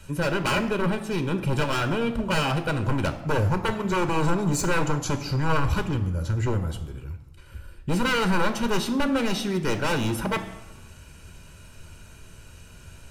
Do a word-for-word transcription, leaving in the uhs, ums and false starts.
인사를 마음대로 할 수 있는 개정안을 통과했다는 겁니다. 네, 헌법 문제에 대해서는 이스라엘 정치의 중요한 화두입니다. 잠시 후에 말씀드리죠. 이스라엘에서는 최대 십만 명의 시위대가 이 사법